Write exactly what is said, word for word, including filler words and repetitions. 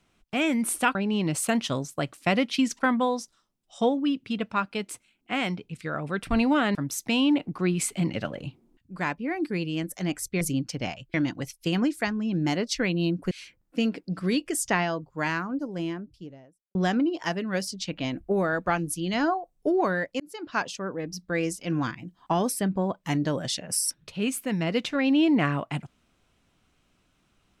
and stock Mediterranean essentials like feta cheese crumbles, whole wheat pita pockets, and, if you're over twenty-one, from Spain, Greece, and Italy. Grab your ingredients and experience today. Experiment with family-friendly Mediterranean cuisine. Think Greek-style ground lamb pitas, lemony oven-roasted chicken, or bronzino, or instant pot short ribs braised in wine. All simple and delicious. Taste the Mediterranean now at